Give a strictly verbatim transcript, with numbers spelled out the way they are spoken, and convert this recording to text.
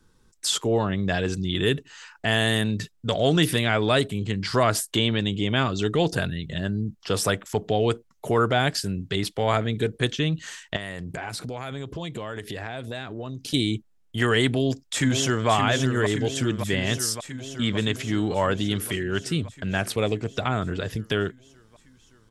scoring that is needed. And the only thing I like and can trust game in and game out is their goaltending. And just like football with quarterbacks and baseball having good pitching and basketball having a point guard, if you have that one key, you're able to survive, to and you're able to advance to even if you are the inferior team. And that's what I look at the Islanders. I think they're